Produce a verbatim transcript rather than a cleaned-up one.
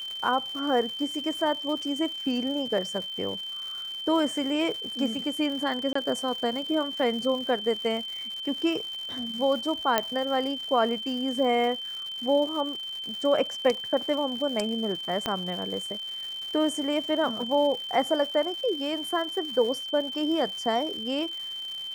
आप हर किसी के साथ वो चीज़ें फ़ील नहीं कर सकते हो। तो इसीलिए हुँ। किसी-किसी इंसान के साथ ऐसा होता है ना कि हम फ्रेंड ज़ोन कर देते हैं, क्योंकि वो जो पार्टनर वाली क्वालिटीज़ है, वो हम जो एक्सपेक्ट करते हैं वो हमको नहीं मिलता है सामने वाले से। तो इसलिए फिर हम हाँ। वो ऐसा लगता है ना कि ये इंसान सिर्फ़ दोस्त बन के ही अच्छा है, ये